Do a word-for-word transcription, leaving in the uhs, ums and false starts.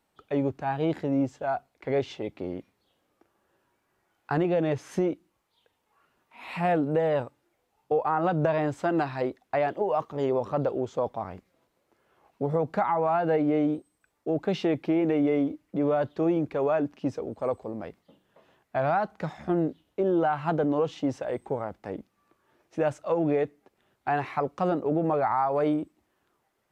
ayuu taariikhdiisa kaga sheekay anigana si xeel dheer oo aan la dareensanahay ayaan u aqriyay warqada uu soo qoray wuxuu ka cawaadayay oo ka sheekeynayay dhibaatooyinka waalidkiisa uu kala kulmay raadka xun ilaa hadda noloshiisa ay ku reebtay sidaas awgeed aan xalqadan ugu magacaabay